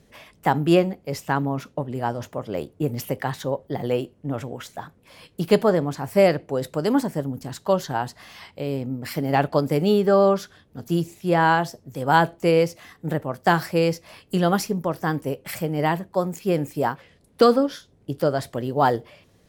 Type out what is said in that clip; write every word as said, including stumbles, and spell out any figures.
también estamos obligados por ley y en este caso la ley nos gusta. ¿Y qué podemos hacer? Pues podemos hacer muchas cosas, eh, generar contenidos, noticias, debates, reportajes y lo más importante, generar conciencia, todos y todas por igual.